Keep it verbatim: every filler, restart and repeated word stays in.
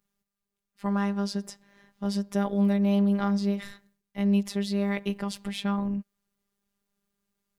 Voor mij was het, was het de onderneming aan zich en niet zozeer ik als persoon.